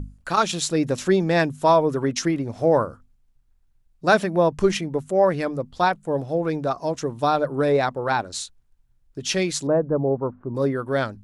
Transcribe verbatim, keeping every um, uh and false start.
Cautiously, the three men followed the retreating horror, Leffingwell pushing before him the platform holding the ultraviolet ray apparatus. The chase led them over familiar ground.